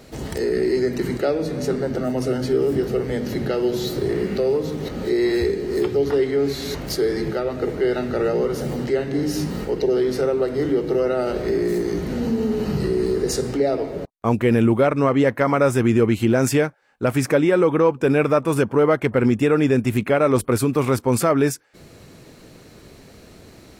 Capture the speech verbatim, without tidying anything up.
Eh, identificados, inicialmente nada más habían sido dos, ya fueron identificados eh, todos. Eh, eh, dos de ellos se dedicaban, creo que eran cargadores en un tianguis, otro de ellos era albañil y otro era eh, eh, desempleado. Aunque en el lugar no había cámaras de videovigilancia, la Fiscalía logró obtener datos de prueba que permitieron identificar a los presuntos responsables